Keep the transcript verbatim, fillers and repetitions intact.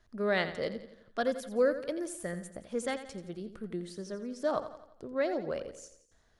Granted, but it's work in the sense that his activity produces a result, the railways.